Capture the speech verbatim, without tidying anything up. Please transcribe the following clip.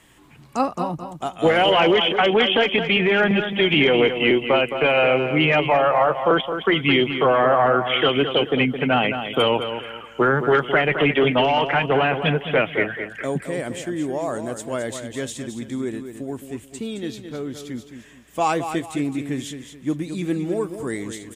Uh-oh. Uh-oh. Well, I wish I wish I could be there in the studio with you, but uh, we have our, our first preview for our, our show that's opening tonight. So we're we're frantically doing all kinds of last-minute stuff here. Okay, I'm sure you are, and that's why I suggested that we do it at four fifteen as opposed to five fifteen, because you'll be even more crazed